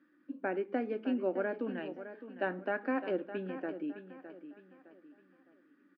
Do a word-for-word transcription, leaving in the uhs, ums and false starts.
Pareta haiekin gogoratu naiz, tantaka erpinetatik.